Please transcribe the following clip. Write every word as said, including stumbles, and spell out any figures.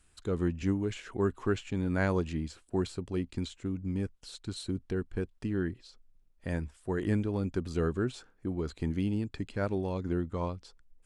discover Jewish or Christian analogies, forcibly construed myths to suit their pet theories. And for indolent observers, it was convenient to catalog their gods